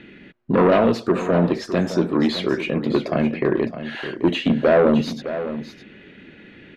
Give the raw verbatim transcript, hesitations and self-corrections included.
Morales performed extensive research into the time period, which he balanced